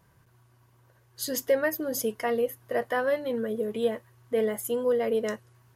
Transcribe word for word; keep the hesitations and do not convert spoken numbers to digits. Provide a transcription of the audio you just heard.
Sus temas musicales trataban en mayoría de la singularidad.